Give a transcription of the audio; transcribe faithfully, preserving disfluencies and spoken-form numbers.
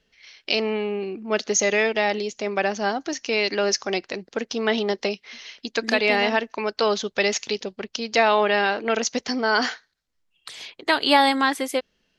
en muerte cerebral y esté embarazada, pues que lo desconecten, porque imagínate, y tocaría Literal. dejar como todo súper escrito, porque ya ahora no respetan nada. No, y además ese